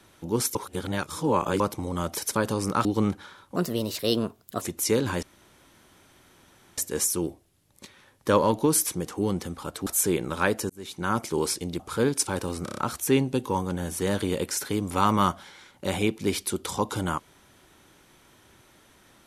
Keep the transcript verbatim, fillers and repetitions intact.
August Monat zweitausendacht und wenig Regen. Offiziell heißt es so. Der August mit hohen Temperaturen reihte sich nahtlos in die April zweitausendachtzehn begonnene Serie extrem warmer, erheblich zu trockener